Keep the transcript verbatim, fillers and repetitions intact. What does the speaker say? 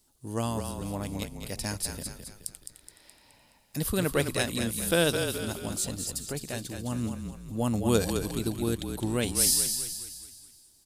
rather than what I can get, get out of him. And if we're going to break it down even further than that one sentence, to break it down to one, one word would be the word grace.